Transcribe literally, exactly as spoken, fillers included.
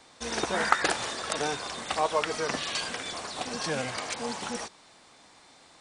Hadi. Al bakalım.